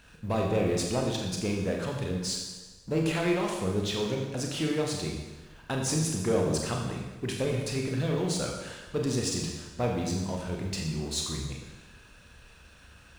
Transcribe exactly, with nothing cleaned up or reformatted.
By various blandishments gained their confidence. They carried off one of the children as a curiosity, and since the girl was comely, would fain have taken her also, but desisted by reason of her continual screaming.